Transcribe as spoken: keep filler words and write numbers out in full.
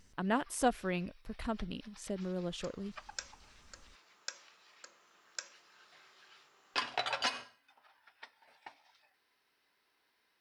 I'm not suffering for company, said Marilla shortly.